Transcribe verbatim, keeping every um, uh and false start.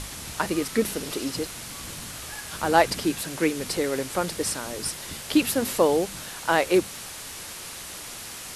I think it's good for them to eat it. I like to keep some green material in front of the sows. Keeps them full. Uh, it